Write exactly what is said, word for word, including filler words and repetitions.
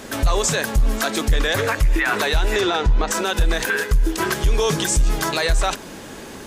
Ause, achokende, la yanilan, masina dene, yungo kisi, la yasa.